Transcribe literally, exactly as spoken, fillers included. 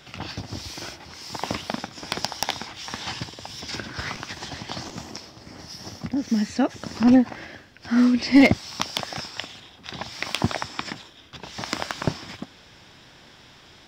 That's my sock. I'm gonna hold it.